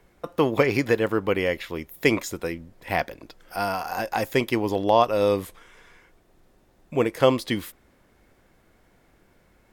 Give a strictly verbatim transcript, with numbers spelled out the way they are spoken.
not the way that everybody actually thinks that they happened. Uh, I, I think it was a lot of, when it comes to